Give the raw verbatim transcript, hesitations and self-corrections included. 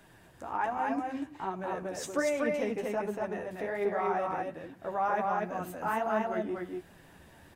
the island, um, and in the spring you take a seven minute ferry ride and arrive on this island where you